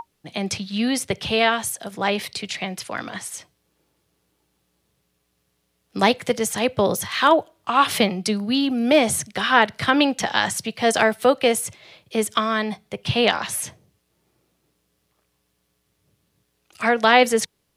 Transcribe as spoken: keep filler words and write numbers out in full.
and to use the chaos of life to transform us. Like the disciples, how often do we miss God coming to us because our focus is on the chaos? Our lives as